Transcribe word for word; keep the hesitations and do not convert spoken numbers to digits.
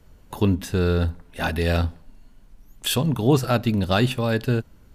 Aufgrund äh, ja, der schon großartigen Reichweite